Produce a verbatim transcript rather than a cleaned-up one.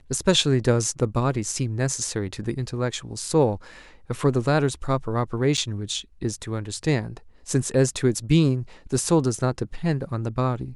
Especially does the body seem necessary to the intellectual soul for the latter's proper operation, which is to understand, since as to its being, the soul does not depend on the body.